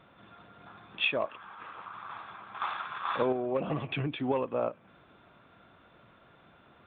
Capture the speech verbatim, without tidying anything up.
Shot. Oh, and I'm not doing too well at that.